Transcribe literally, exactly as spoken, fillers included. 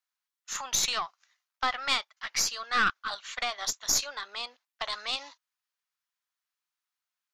Funció: permet accionar el fre d'estacionament prement